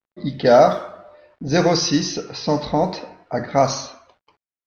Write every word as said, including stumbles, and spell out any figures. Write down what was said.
Icare, zéro six, cent trente à Grasse